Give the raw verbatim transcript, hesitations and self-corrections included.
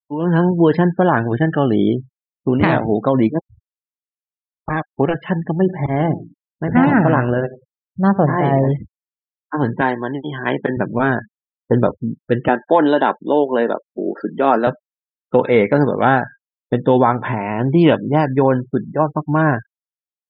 ดูทั้งเวอร์ชันฝรั่งเวอร์ชันเกาหลีดูเนี่ยโอ้โหเกาหลีก็ภาพโปรดักชันก็ไม่แพ้ไม่แพ้ของฝรั่งเลยน่าสนใจน่าสนใจมันนี่ไฮเป็นแบบว่าเป็นแบบเป็นการปล้นระดับโลกเลยแบบโอ้สุดยอดแล้วตัวเอกก็คือแบบว่าเป็นตัววางแผนที่แบบแยบยลสุดยอดมาก